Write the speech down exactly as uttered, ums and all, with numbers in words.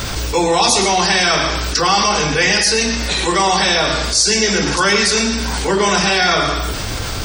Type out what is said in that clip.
But we're also going to have drama and dancing. We're going to have singing and praising. We're going to have